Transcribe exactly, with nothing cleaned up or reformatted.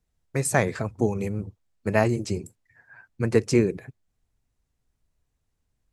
ไม่ใส่เครื่องปรุงนี้ไม่ได้จริงๆมันจะจืด